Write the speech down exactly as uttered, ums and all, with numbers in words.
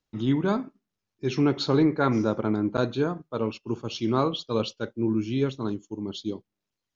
Lliure és un excel·lent camp d'aprenentatge per als professionals de les tecnologies de la informació.